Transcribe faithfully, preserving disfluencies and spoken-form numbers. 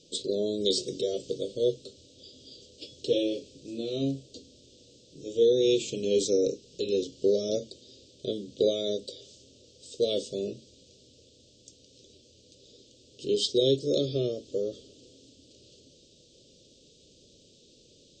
as long as the gap of the hook. Okay, now the variation is a it is black and black fly foam, just like the hopper.